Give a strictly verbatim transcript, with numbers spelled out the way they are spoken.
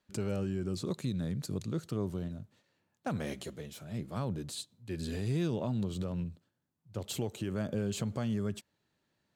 Terwijl je dat slokje neemt, wat lucht eroverheen. Dan merk je opeens van, hé, hey, wauw, dit is, dit is heel anders dan dat slokje uh, champagne wat je